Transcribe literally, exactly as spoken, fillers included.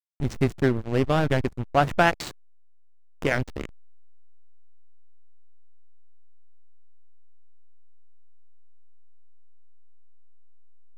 You see through with Levi. We're going to get some flashbacks. Guaranteed.